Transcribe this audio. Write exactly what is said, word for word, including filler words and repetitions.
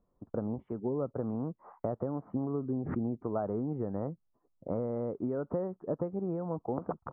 Pra mim, chegou lá pra mim, é até um símbolo do infinito laranja, né? É, e eu até, até criei uma conta